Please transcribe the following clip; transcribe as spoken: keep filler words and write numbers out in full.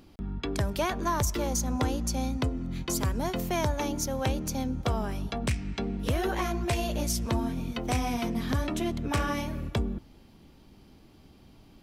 Don't get lost cause I'm waiting. Summer feelings are waiting, boy. You and me is more than a hundred miles.